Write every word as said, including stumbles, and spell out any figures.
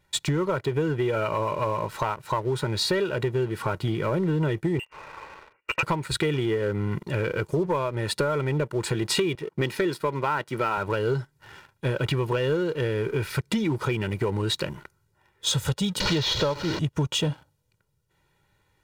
styrker, det ved vi og, og, og fra, fra russerne selv, og det ved vi fra de øjenvidner i byen. Der kom forskellige øh, øh, grupper med større eller mindre brutalitet, men fælles for dem var, at de var vrede. Øh, og de var vrede, øh, fordi ukrainerne gjorde modstand. Så fordi de bliver stoppet i Butja,